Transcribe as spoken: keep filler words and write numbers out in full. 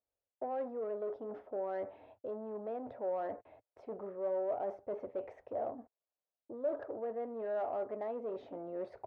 or you are looking for a new mentor to grow a specific skill. Look within your organization, your